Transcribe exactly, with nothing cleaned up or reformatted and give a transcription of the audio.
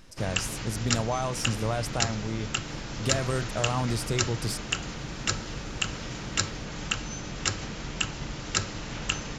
Guys, it's been a while since the last time we gathered around this table to